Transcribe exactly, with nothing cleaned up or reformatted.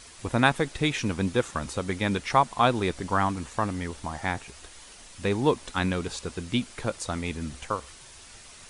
With an affectation of indifference, I began to chop idly at the ground in front of me with my hatchet. They looked, I noticed, at the deep cuts I made in the turf.